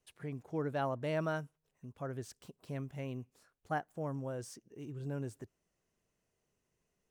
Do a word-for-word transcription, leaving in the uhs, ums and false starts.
Supreme Court of Alabama, and part of his c- campaign platform was he was known as the